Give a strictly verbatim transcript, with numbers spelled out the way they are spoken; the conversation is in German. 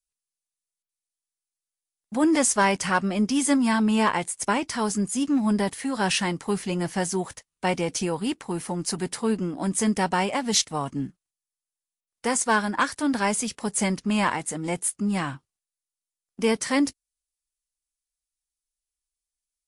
Bundesweit haben in diesem Jahr mehr als zweitausendsiebenhundert Führerscheinprüflinge versucht, bei der Theorieprüfung zu betrügen und sind dabei erwischt worden. Das waren achtunddreißig Prozent mehr als im letzten Jahr. Der Trend